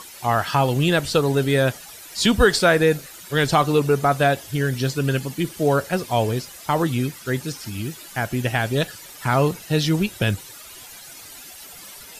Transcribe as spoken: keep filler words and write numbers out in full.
our Halloween episode, Olivia. Super excited. We're going to talk a little bit about that here in just a minute. But before, as always, how are you? Great to see you. Happy to have you. How has your week been?